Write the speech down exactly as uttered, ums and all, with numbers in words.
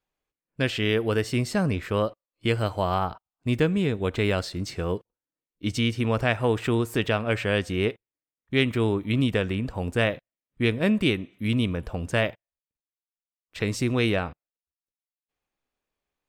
那时我的心向你说，耶和华啊，你的面我这样寻求。以及提摩太后书四章二十二节，愿主与你的灵同在，愿恩典与你们同在。诚心喂养。